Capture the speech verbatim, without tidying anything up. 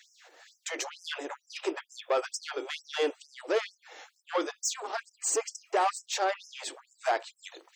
To George County, it don't recognize you by the time it made landfall there. More than two hundred sixty thousand Chinese were evacuated.